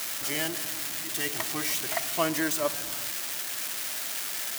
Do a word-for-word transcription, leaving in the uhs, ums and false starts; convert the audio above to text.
In, you take and push the plungers up